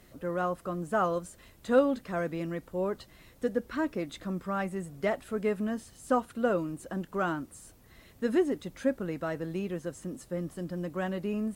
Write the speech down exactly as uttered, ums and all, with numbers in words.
Doctor Ralph Gonsalves told Caribbean Report that the package comprises debt forgiveness, soft loans and grants. The visit to Tripoli by the leaders of Saint Vincent and the Grenadines